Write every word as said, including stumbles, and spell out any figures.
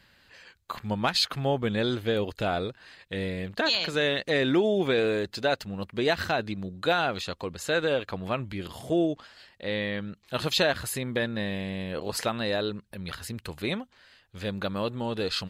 ממש כמו בנאל ואורטל, כזה העלו ואתה יודע, תמונות ביחד עם מוגה ושהכל בסדר, כמובן בירכו. אני חושב שהיחסים בין רוסלן אייל הם יחסים טובים, והם גם מאוד מאוד